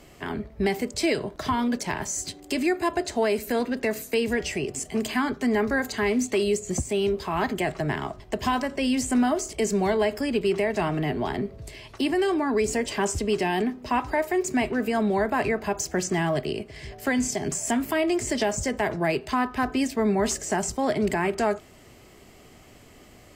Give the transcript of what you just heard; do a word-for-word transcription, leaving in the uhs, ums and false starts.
Method two, Kong test. Give your pup a toy filled with their favorite treats and count the number of times they use the same paw to get them out. The paw that they use the most is more likely to be their dominant one. Even though more research has to be done, paw preference might reveal more about your pup's personality. For instance, some findings suggested that right-pawed puppies were more successful in guide dog